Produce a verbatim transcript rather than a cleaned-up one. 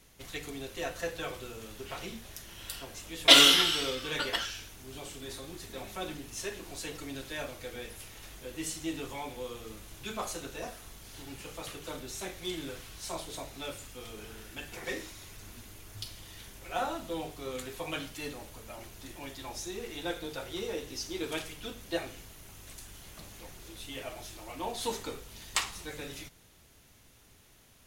une très communauté à treize heures de, de Paris, donc située sur la commune de, de la Guerche. Vous vous en souvenez sans doute, c'était en fin deux mille dix-sept, le conseil communautaire donc, avait euh, décidé de vendre euh, deux parcelles de terre pour une surface totale de cinq mille cent soixante-neuf euh, mètres carrés. Voilà, donc euh, les formalités donc, ben, ont, été, ont été lancées et l'acte notarié a été signé le vingt-huit août dernier. Donc le dossier a avancé normalement, sauf que c'est là que la difficulté.